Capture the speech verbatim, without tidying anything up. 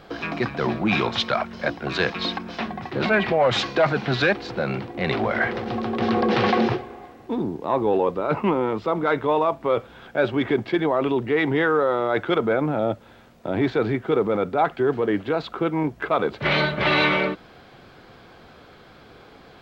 Get the real stuff at Pizitz. Because there's more stuff at Pizitz than anywhere. Hmm, I'll go along with that. Uh, some guy called up uh, as we continue our little game here. Uh, I could have been. Uh, uh, he said he could have been a doctor, but he just couldn't cut it.